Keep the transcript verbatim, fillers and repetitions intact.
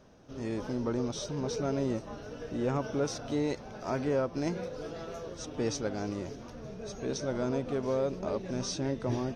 ये इतनी बड़ी मस, मसला नहीं है। यहाँ प्लस के आगे आपने स्पेस लगानी है। स्पेस लगाने के बाद आपने सिंक वहाँ